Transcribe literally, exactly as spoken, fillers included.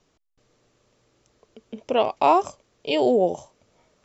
про ах и ох